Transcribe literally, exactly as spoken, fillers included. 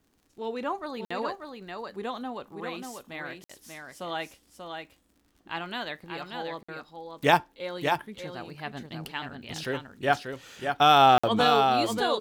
Well, we don't really well, know. We don't what, really know what. We don't know what we race don't know what Merrick race is. Merrick so like, so like, I don't know. There could be, a, know, whole there could be a whole other yeah. alien yeah. creature alien that we haven't encountered yet. It's true. Yeah, it's true. Yeah. Um, although you still,